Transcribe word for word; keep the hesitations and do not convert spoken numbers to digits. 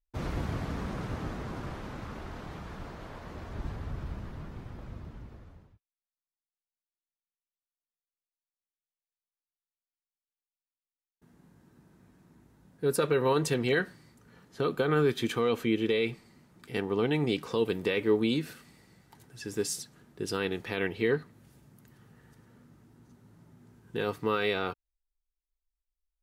Hey, what's up everyone, Tim here. So got another tutorial for you today, and we're learning the clove and dagger weave. This is this design and pattern here. Now if my uh,